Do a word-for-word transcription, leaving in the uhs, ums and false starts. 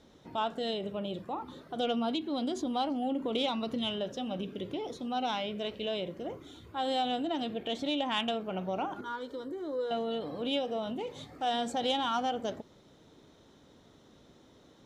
பார்த்து இது பண்ணியிருக்கோம். அதோட மதிப்பு வந்து சுமார் மூணு கோடி ஐம்பத்தி நாலு லட்சம் மதிப்பு இருக்குது. சுமார் ஐந்தரை கிலோ இருக்குது. அதில் வந்து நாங்கள் இப்போ ட்ரெஷரியில் ஹேண்ட் ஓவர் பண்ண போகிறோம். நாளைக்கு வந்து உரிய வகை வந்து சரியான ஆதாரத்தை